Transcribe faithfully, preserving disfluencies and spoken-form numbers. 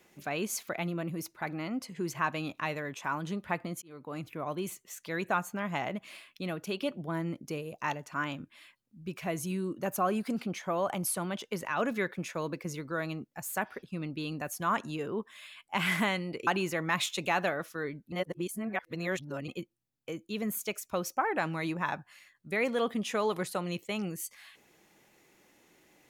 advice for anyone who's pregnant, who's having either a challenging pregnancy or going through all these scary thoughts in their head, you know, take it one day at a time, because you that's all you can control. And so much is out of your control because you're growing in a separate human being that's not you. And bodies are meshed together for it, it even sticks postpartum, where you have very little control over so many things.